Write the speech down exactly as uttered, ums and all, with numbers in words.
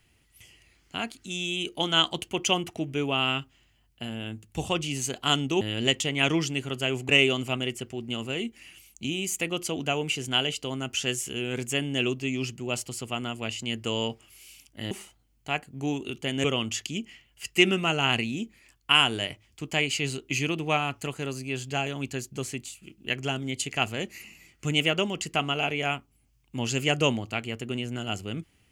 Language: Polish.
Tak? I ona od początku była, e, pochodzi z Andów, e, leczenia różnych rodzajów rejon w Ameryce Południowej i z tego, co udało mi się znaleźć, to ona przez rdzenne ludy już była stosowana właśnie do e, tak, gu, ten gorączki, w tym malarii, ale tutaj się źródła trochę rozjeżdżają i to jest dosyć, jak dla mnie, ciekawe, bo nie wiadomo, czy ta malaria, może wiadomo, tak, ja tego nie znalazłem,